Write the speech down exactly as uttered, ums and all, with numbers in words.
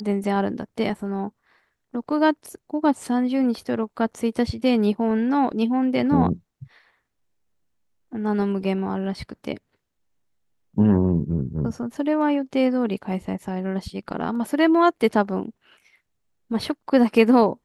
全然あるんだって。その、ろくがつ、ごがつさんじゅうにちとろくがつついたちで日本の、日本でのうん。ナノ無限もあるらしくて。うんうんうんうん。そうそう、それは予定通り開催されるらしいから、まあそれもあって多分、まあショックだけど、